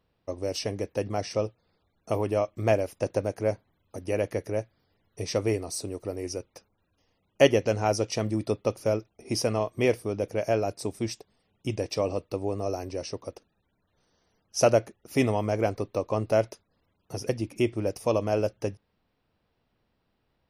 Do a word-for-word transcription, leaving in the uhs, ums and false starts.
versengett egymással, ahogy a merev tetemekre, a gyerekekre és a vénasszonyokra nézett. Egyetlen házat sem gyújtottak fel, hiszen a mérföldekre ellátszó füst ide csalhatta volna a lándzsásokat. Sadak finoman megrántotta a kantárt, az egyik épület fala mellett egy